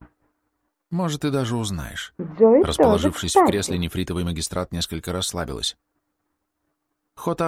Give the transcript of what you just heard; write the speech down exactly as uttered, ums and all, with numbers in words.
Может, и даже узнаешь. Расположившись в кресле, нефритовый магистрат несколько расслабилась. Ход